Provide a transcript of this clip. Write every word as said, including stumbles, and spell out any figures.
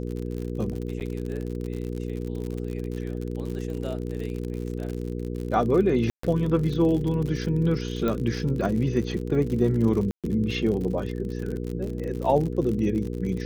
bir şekilde bir şey bulunması gerekiyor. Onun dışında nereye gitmek istersin? Ya böyle Japonya'da vize olduğunu düşünülürse, düşün, yani vize çıktı ve gidemiyorum bir şey oldu başka bir sebeple. Evet, Avrupa'da bir yere gitmeyi